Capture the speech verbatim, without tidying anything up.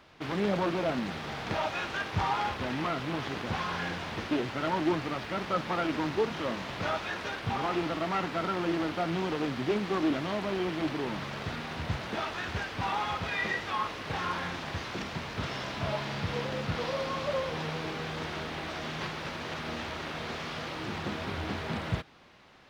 Sinfonía volverán. Con más música. Y esperamos vuestras cartas para el concurso. Radio Terramar, Carrera de la Libertad número veinticinco, Vilanova y el Geltrú.